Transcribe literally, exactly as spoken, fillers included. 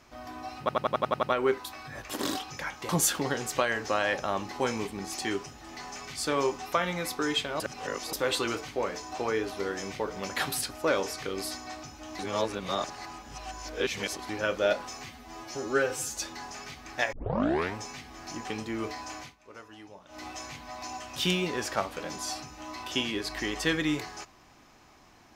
by, by whip. God damn. Also, we're inspired by um, poi movements too. So finding inspiration elsewhere, especially with poi. Poi is very important when it comes to flails because you have that wrist action. You can do whatever you want. Key is confidence. Key is creativity.